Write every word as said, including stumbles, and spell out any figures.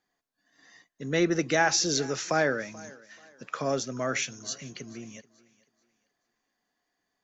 It may be the gases of the firing that cause the Martians inconvenient.